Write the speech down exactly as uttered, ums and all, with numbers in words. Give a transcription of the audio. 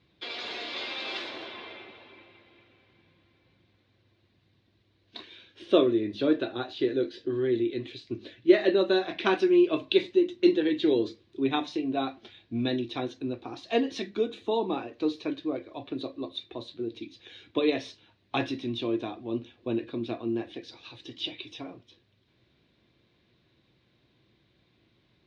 Thoroughly enjoyed that, actually. It looks really interesting. Yet another Academy of Gifted Individuals. We have seen that many times in the past, and it's a good format. It does tend to work. It opens up lots of possibilities. But yes, I did enjoy that one. When it comes out on Netflix, I'll have to check it out.